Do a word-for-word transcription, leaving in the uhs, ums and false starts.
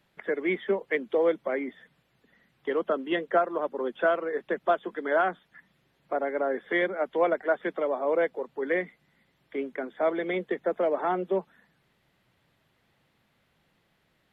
servicio en todo el país. Quiero también, Carlos, aprovechar este espacio que me das para agradecer a toda la clase trabajadora de Corpoelec que incansablemente está trabajando